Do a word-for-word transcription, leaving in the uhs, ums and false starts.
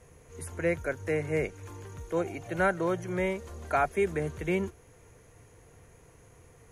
spray करते हैं तो इतना डोज में काफ़ी बेहतरीन